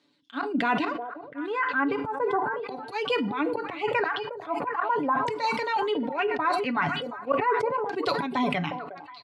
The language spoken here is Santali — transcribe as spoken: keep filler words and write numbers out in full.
ᱟᱢ ᱜᱟᱫᱷᱟ ᱩᱱᱤᱭᱟᱜ ᱟᱰᱮ ᱯᱟᱥᱮ ᱡᱚᱠᱷᱚᱱ ᱚᱠᱚᱭ ᱜᱮ ᱵᱟᱝ ᱠᱚ ᱛᱟᱦᱮᱸ ᱠᱟᱱᱟ ᱛᱚᱠᱷᱚᱱ ᱟᱢᱟᱜ ᱞᱟᱹᱠᱛᱤ ᱛᱟᱦᱮᱸ ᱠᱟᱱᱟ ᱩᱱᱤ ᱵᱚᱞ ᱯᱟᱥ ᱮᱢᱟᱭ ᱜᱚᱴᱟ ᱡᱮᱨᱮ ᱵᱷᱟᱵᱤᱛᱚᱜ ᱠᱟᱱ ᱛᱟᱦᱮᱸ ᱠᱟᱱᱟ